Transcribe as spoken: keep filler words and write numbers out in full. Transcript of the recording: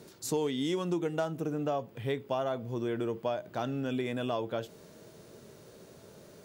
So ಈ ಒಂದು ಗಂಡಾಂತರದಿಂದ ಹೇಗೆ ಪಾರಾಗಬಹುದು ಯಡಿಯೂರಪ್ಪ? ಕಾನೂನಿನಲ್ಲಿ ಏನೆಲ್ಲ ಅವಕಾಶ